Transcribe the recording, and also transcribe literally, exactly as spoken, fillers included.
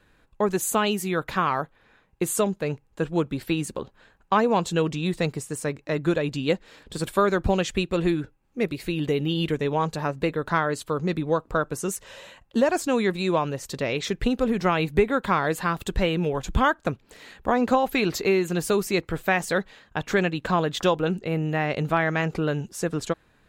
or the size of your car is something that would be feasible. I want to know, do you think is this a, a good idea? Does it further punish people who maybe feel they need or they want to have bigger cars for maybe work purposes? Let us know your view on this today. Should people who drive bigger cars have to pay more to park them? Brian Caulfield is an associate professor at Trinity College Dublin in uh, environmental and civil structure.